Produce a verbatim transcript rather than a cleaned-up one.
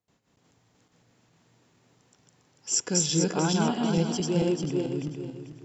скажи аня я тебя люблю